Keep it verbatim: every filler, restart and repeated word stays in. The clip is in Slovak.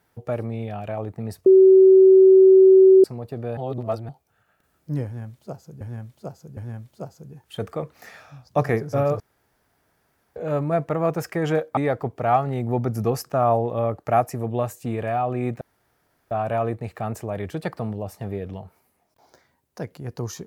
opermi a realitnými sp... som o tebe hodnú bazme. Nie, nie, v zásade, nie, v zásade, nie, v zásade. Všetko? OK. Uh, uh, moja prvá otázka je, že ty ako právnik vôbec dostal uh, k práci v oblasti realít a realitných kancelárií. Čo ťa k tomu vlastne viedlo? Tak je to už